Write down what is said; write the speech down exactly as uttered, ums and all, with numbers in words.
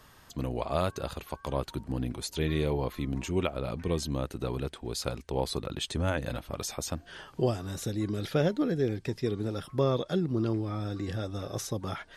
منوعات آخر فقرات Good Morning Australia، وفي منجول على أبرز ما تداولته وسائل التواصل الاجتماعي. أنا فارس حسن وأنا سليم الفهد، ولدينا الكثير من الأخبار المنوعة لهذا الصباح.